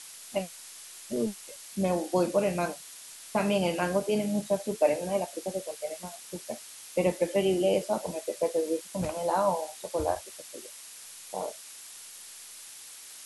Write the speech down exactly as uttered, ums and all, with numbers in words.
me voy por el mango. También el mango tiene mucho azúcar, es una de las frutas que contiene más azúcar, pero es preferible eso a comer pepe de dulce, comer un helado o un chocolate, qué sé yo, ¿sabes?